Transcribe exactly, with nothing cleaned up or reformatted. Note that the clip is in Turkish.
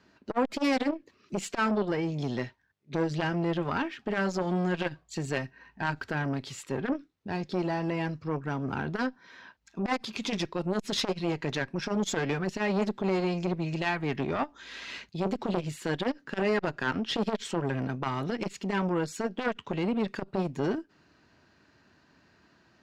Dortier'in İstanbul'la ilgili gözlemleri var. Biraz onları size aktarmak isterim. Belki ilerleyen programlarda. Belki küçücük, o nasıl şehri yakacakmış onu söylüyor. Mesela Yedikule ile ilgili bilgiler veriyor. Yedikulehisarı karaya bakan şehir surlarına bağlı. Eskiden burası dört kuleli bir kapıydı.